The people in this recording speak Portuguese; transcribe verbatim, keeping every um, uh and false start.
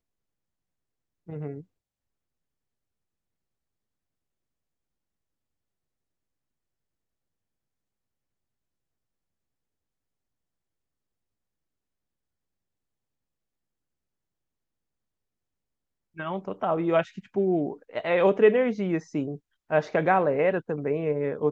Uhum. Não, total. E eu acho que, tipo, é é outra energia, assim. Acho que a galera também é